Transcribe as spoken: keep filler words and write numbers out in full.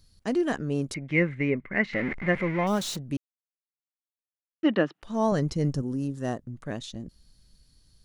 I do not mean to give the impression that the law should be. Neither does Paul intend to leave that impression.